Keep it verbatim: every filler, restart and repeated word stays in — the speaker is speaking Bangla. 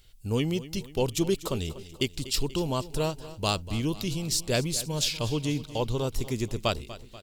নৈমিত্তিক পর্যবেক্ষণে একটি ছোট মাত্রা বা বিরতিহীন স্ট্র্যাবিসমাস সহজেই অধরা থেকে যেতে পারে।